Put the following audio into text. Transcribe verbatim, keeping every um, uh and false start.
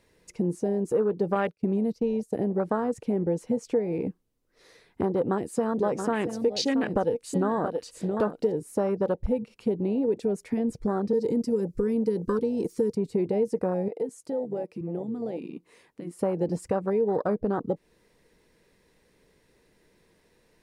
concerns it would divide communities and revise Canberra's history. And it might sound like science fiction, but it's not. Doctors say that a pig kidney, which was transplanted into a brain-dead body thirty-two days ago, is still working normally. They say the discovery will open up the